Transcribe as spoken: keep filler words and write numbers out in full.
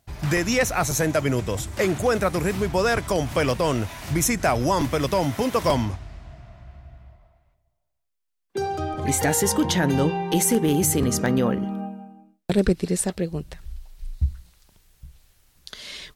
De diez a sesenta minutos. Encuentra tu ritmo y poder con Pelotón. Visita one pelotón punto com. Estás escuchando S B S en español. Voy a repetir esa pregunta.